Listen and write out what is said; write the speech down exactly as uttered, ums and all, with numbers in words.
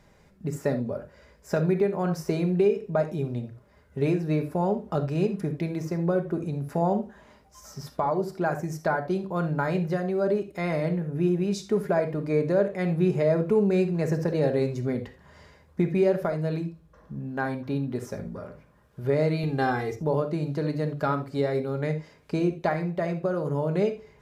December. Submitted on same day by evening. Raise waveform again fifteenth December to inform spouse class is starting on ninth January and we wish to fly together and we have to make necessary arrangement. P P R finally nineteenth December. Very nice, बहुत ही intelligent काम किया इन्होंने कि time time पर उन्होंने